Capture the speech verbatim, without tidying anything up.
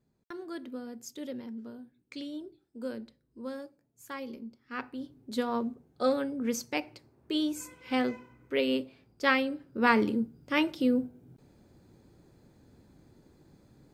Some good words to remember: clean, good, work, silent, happy, job, earn, respect, peace, help, pray, time, value. Thank you.